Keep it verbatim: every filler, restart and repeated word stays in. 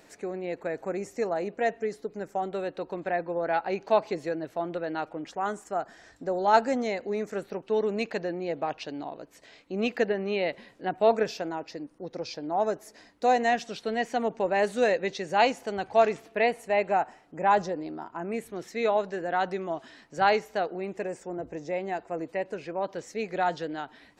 Evropske unije koja je koristila i predpristupne fondove tokom pregovora, a i kohezione fondove nakon članstva, da ulaganje u infrastrukturu nikada nije bačen novac i nikada nije na pogrešan način utrošen novac. To je nešto što ne samo povezuje, već je zaista na korist pre svega građanima, a mi smo svi ovde da radimo zaista u interesu unapređenja kvaliteta života svih građana